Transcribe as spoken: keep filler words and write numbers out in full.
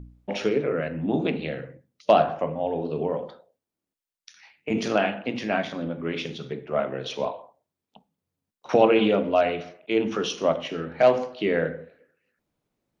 trailer and moving here, but from all over the world. Interla- international immigration is a big driver as well. Quality of life, infrastructure, healthcare,